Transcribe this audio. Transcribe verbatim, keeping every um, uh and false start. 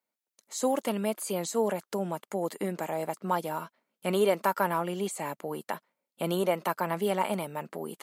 Suurten metsien suuret tummat puut ympäröivät majaa, ja niiden takana oli lisää puita, ja niiden takana vielä enemmän puita.